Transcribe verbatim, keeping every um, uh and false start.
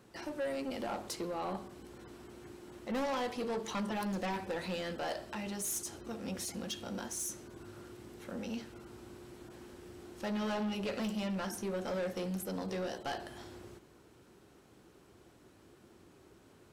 covering it up too well. I know a lot of people pump it on the back of their hand, but I just, that makes too much of a mess for me. If I know that I'm going to get my hand messy with other things, then I'll do it, but